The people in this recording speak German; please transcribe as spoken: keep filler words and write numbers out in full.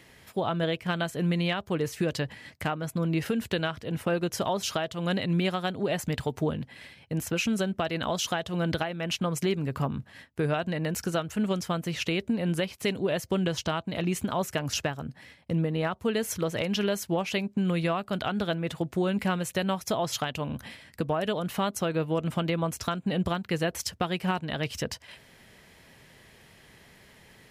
Afroamerikaners in Minneapolis führte, kam es nun die fünfte Nacht in Folge zu Ausschreitungen in mehreren U S-Metropolen. Inzwischen sind bei den Ausschreitungen drei Menschen ums Leben gekommen. Behörden in insgesamt fünfundzwanzig Städten in sechzehn U S-Bundesstaaten erließen Ausgangssperren. In Minneapolis, Los Angeles, Washington, New York und anderen Metropolen kam es dennoch zu Ausschreitungen. Gebäude und Fahrzeuge wurden von Demonstranten in Brand gesetzt, Barrikaden errichtet.